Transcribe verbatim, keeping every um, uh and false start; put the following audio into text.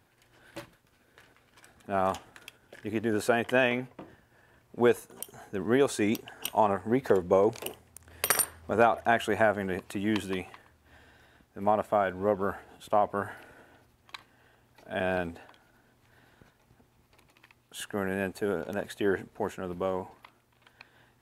Now, you could do the same thing with the reel seat on a recurve bow without actually having to, to use the, the modified rubber stopper and screwing it into an exterior portion of the bow.